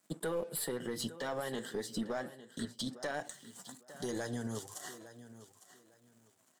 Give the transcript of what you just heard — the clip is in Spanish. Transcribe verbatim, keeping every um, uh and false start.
Esto se recitaba en el festival hitita del Año Nuevo.